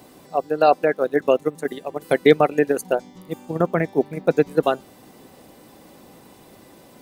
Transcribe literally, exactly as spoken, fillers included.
आपल्याला आपल्या टॉयलेट बाथरूमसाठी आपण खड्डे मारलेले असतात. हे पूर्णपणे कोकणी पद्धतीचं बांध